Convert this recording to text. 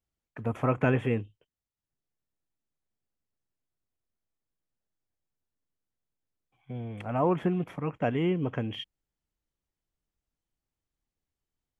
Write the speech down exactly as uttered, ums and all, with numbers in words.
كنت اتفرجت عليه فين؟ مم. انا اول فيلم اتفرجت عليه ما كانش.